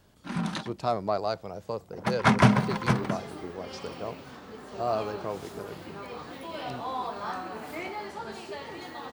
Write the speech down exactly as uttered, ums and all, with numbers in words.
It was a time in my life when I thought they did. But I think you would like to be once they don't. Uh, they probably could have.